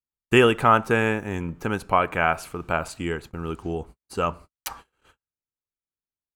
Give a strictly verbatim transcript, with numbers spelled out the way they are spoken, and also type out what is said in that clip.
daily content and ten minutes podcast for the past year. It's been really cool. So